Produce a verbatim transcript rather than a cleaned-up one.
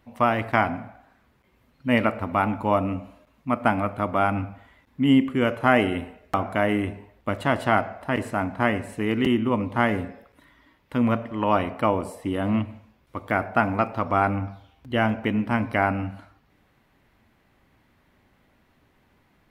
ฝ่ายค้านในรัฐบาลก่อนมาตั้งรัฐบาลมีเพื่อไทยก้าวไกลประชาชาติไทยสร้างไทยเสรีร่วมไทยทั้งหมดหนึ่งร้อยเก้าเสียงประกาศตั้งรัฐบาลอย่างเป็นทางการ